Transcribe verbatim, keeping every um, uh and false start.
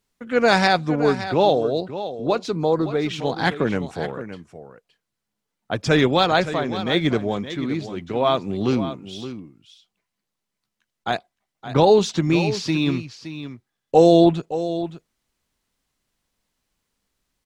We're going to have the word goal. goal. What's a motivational, What's a motivational acronym, for, acronym it? for it? I tell you what, I find the negative one too easily. Go out and lose. Out and lose. I, I goals to me goals seem, to me seem old, old.